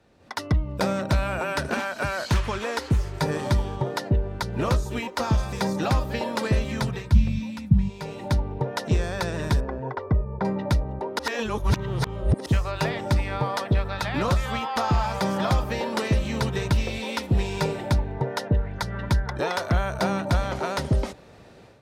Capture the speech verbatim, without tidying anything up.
Uh, uh, uh, uh, uh, chocolate. Hey. No sweet past this loving where you they give me. Yeah. Hey, look. Chocolate, yo, chocolate. No sweet past this loving where you they give me. Uh, uh, uh, uh, uh.